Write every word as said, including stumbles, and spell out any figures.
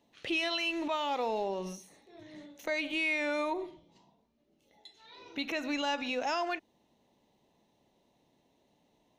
peeling bottles for you because we love you. Oh,